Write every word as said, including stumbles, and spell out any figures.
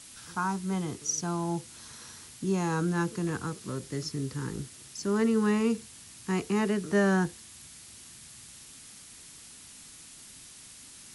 five minutes. So yeah, I'm not gonna upload this in time. So anyway, I added the